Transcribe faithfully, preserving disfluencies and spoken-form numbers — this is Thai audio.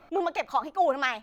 มึงมาเก็บของให้กูทำไม